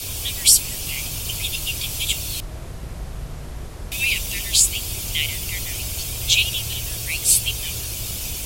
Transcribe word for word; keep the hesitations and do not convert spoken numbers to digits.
Another smart way of meeting individually. Enjoy a better sleep night after night. J D Power Breaks Sleep Number.